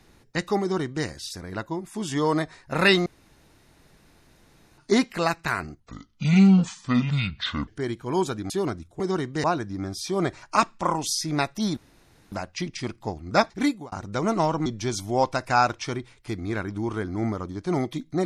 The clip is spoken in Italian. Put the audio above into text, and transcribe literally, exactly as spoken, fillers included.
è come dovrebbe essere, la confusione regna eclatante, infelice, pericolosa dimensione di come dovrebbe quale dimensione approssimativa ci circonda riguarda una norma legge svuota carceri che mira a ridurre il numero di detenuti nel